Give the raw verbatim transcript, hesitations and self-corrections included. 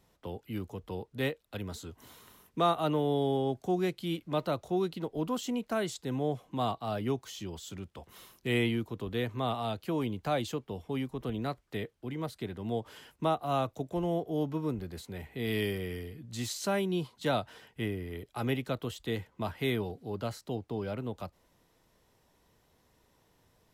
ということであります。まああの攻撃または攻撃の脅しに対しても、まあ、抑止をするということで、まあ、脅威に対処ということになっておりますけれども、まあ、ここの部分でですね、えー、実際にじゃあ、えー、アメリカとして、まあ、兵を出す等々やるのか